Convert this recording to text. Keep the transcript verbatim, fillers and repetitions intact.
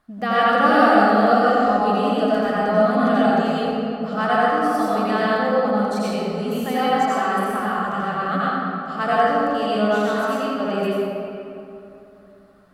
दादरा र नगर हवेली तथा दमन र दीव भारतको संविधानको अनुच्छेद दुई सय चालिसका आधारमा भारतको केन्द्र शासित प्रदेश